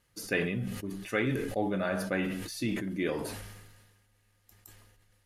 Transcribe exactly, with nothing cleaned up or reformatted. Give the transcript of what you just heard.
sailing with trade organized by Seaker Guild.